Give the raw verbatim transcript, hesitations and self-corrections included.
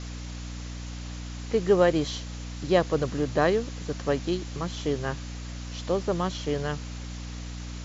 Ты говоришь: я понаблюдаю за твоей машина. Что за машина?